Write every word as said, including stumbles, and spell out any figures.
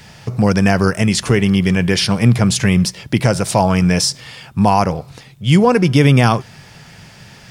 more than ever, and he's creating even additional income streams because of following this model. You want to be giving out